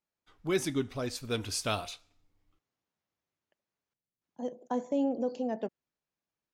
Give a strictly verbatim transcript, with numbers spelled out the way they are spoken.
Where's a good place for them to start? I, I think looking at the